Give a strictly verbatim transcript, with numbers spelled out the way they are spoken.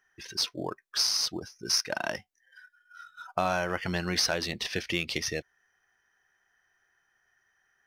if this works with this guy. Uh, I recommend resizing it to fifty in case you have